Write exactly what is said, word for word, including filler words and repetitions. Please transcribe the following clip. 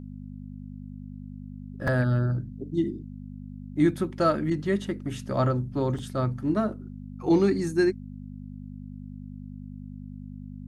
Ee, y- YouTube'da video çekmişti aralıklı oruçlu hakkında. Onu izledik.